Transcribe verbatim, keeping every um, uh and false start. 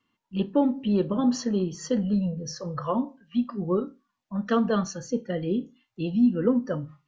Les pompiers Bramsley Sedling sont grands, vigoureux, ont tendance à s'étaler et vivent longtemps.